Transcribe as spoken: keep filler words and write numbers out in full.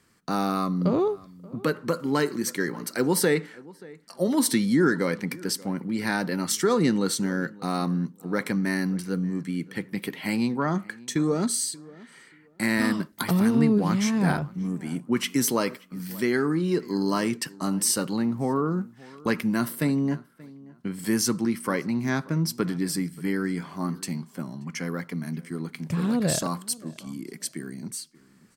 Um, oh. But but lightly scary ones. I will say, almost a year ago, I think at this point, we had an Australian listener um, recommend the movie Picnic at Hanging Rock to us. And I finally oh, watched yeah. that movie, which is like very light, unsettling horror. Like nothing visibly frightening happens, but it is a very haunting film, which I recommend if you're looking for Got like it. a soft, spooky experience.